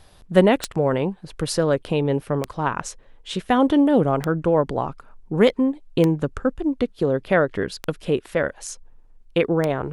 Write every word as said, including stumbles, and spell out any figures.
The next morning, as Priscilla came in from a class, she found a note on her door block, written in the perpendicular characters of Kate Ferris. It ran,